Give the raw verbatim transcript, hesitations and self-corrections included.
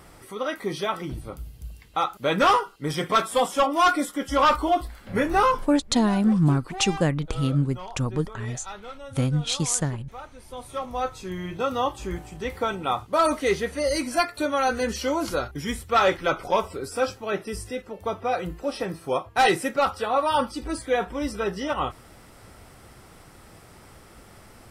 Il faudrait que j'arrive. Ah, ben non! Mais j'ai pas de sang sur moi, qu'est-ce que tu racontes? Mais non! For a time, Margaret regarded him with troubled eyes. Then she sighed. Pas de sang sur moi, tu... Non, non, tu, tu déconnes là. Bah ok, j'ai fait exactement la même chose. Juste pas avec la prof. Ça, je pourrais tester, pourquoi pas, une prochaine fois. Allez, c'est parti, on va voir un petit peu ce que la police va dire.